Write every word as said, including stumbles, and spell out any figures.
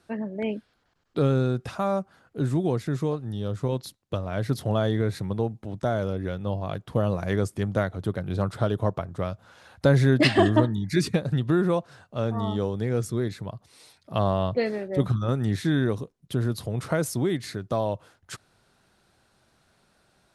会很累。呃，他呃如果是说你要说本来是从来一个什么都不带的人的话，突然来一个 Steam Deck，就感觉像揣了一块板砖。但是就比如说你之前你不是说呃你哦，有那个 Switch 吗？啊、对对对，就可能你是和就是从揣 Switch 到